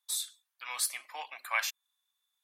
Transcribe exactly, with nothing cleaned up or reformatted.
The most important question